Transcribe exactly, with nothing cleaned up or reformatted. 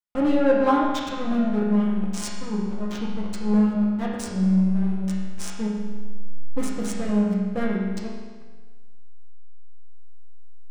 When you're obliged to remember grand school what you had to learn medicine in grand school, Mister Slade very tough.